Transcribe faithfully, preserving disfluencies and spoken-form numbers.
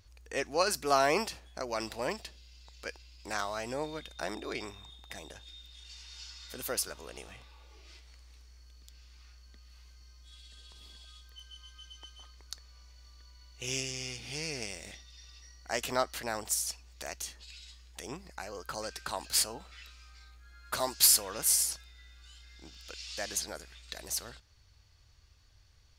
It was blind at one point, but now I know what I'm doing, kinda. For the first level, anyway. Eh, I cannot pronounce that thing. I will call it Compso. Compsaurus. But that is another dinosaur.